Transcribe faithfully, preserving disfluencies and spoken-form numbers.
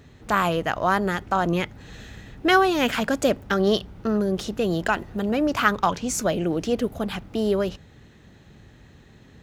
ใจแต่ว่าณตอนเนี้ยแม้ว่ายังไงใครก็เจ็บเอางี้มึงคิดอย่างนี้ก่อนมันไม่มีทางออกที่สวยหรูที่ทุกคนแฮปปี้เว้ย